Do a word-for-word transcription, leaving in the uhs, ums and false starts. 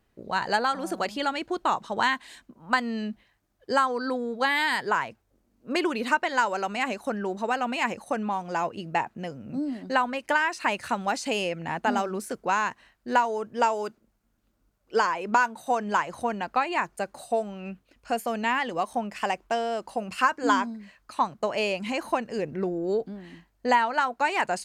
อะแล้วเรารู้สึกว่าที่เราไม่พูดต่อเพราะว่ามันเรารู้ว่าหลายไม่รู้ดิถ้าเป็นเราอะเราไม่อยากให้คนรู้เพราะว่าเราไม่อยากให้คนมองเราอีกแบบหนึ่งเราไม่กล้าใช้คำว่า shame นะแต่เรารู้สึกว่าเราเราหลายบางคนหลายคนนะก็อยากจะคง persona หรือว่าคง character คงภาพลักษณ์ของตัวเองให้คนอื่นรู้แล้วเราก็อยากจะ